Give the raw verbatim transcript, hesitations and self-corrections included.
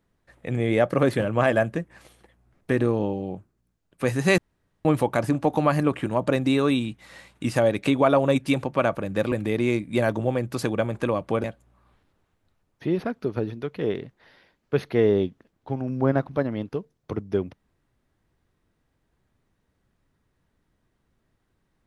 en mi vida profesional más adelante, pero pues es eso, como enfocarse un poco más en lo que uno ha aprendido y, y saber que igual aún hay tiempo para aprender, lender y, y en algún momento seguramente lo va a poder. Sí, exacto. O sea, yo siento que, pues que con un buen acompañamiento por- de un